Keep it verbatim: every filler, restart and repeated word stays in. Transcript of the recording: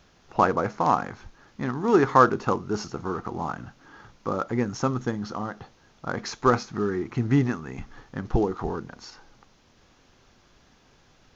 Multiply by five. And really hard to tell that this is a vertical line. But again, some things aren't uh, expressed very conveniently in polar coordinates.